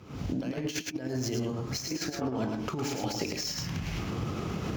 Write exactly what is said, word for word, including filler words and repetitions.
nine three nine zero six one one two four six.